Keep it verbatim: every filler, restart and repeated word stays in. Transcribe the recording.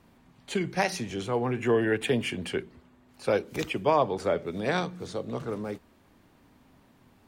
two passages I want to draw your attention to. So get your Bibles open now, because I'm not going to make